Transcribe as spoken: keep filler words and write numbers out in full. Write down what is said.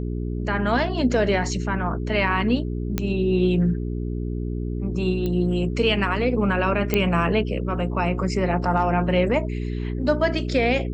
Da noi in teoria si fanno tre anni di, di triennale, una laurea triennale, che vabbè qua è considerata laurea breve, dopodiché